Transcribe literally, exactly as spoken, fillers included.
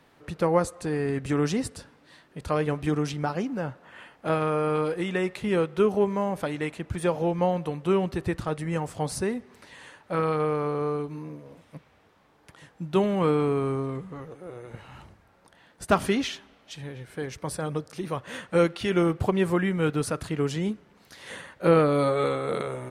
Peter Wast est biologiste, il travaille en biologie marine, euh, et il a écrit deux romans, enfin il a écrit plusieurs romans, dont deux ont été traduits en français, euh, dont euh, euh, Starfish, j'ai fait, je pensais à un autre livre, euh, qui est le premier volume de sa trilogie. Euh,